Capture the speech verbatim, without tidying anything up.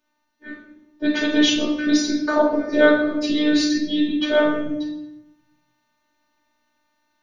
The traditional priesthood cult of the Archon continues to be determined.